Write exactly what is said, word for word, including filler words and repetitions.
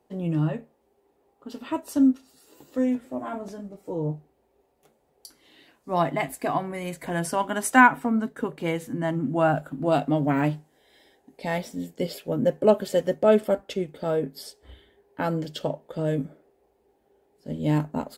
you know, because I've had some through from Amazon before. Right, let's get on with these colours. So I'm going to start from the cookies and then work work my way. Okay, so there's this one. They're, like I said, they both had two coats and the top coat. So yeah, that's